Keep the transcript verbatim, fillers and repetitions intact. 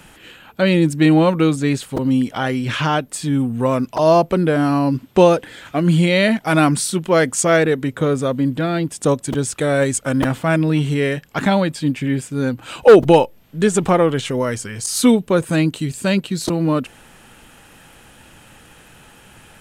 I mean, it's been one of those days for me. I had to run up and down, but I'm here and I'm super excited because I've been dying to talk to these guys and they're finally here. I can't wait to introduce them. Oh, but this is a part of the show I say super thank you. Thank you so much.